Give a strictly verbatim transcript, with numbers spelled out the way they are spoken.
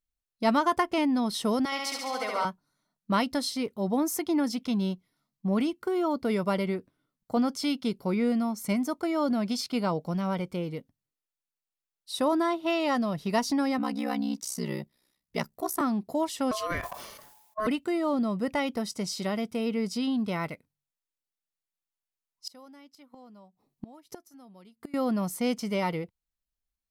山形県の庄内地方では、毎年お盆過ぎの時期に森供養と呼ばれるこの地域固有の先祖供養の儀式が行われている。庄内平野の東の山際に位置する白虎山高尚寺は、森供養の舞台として知られている寺院である。庄内地方のもう一つの森供養の聖地である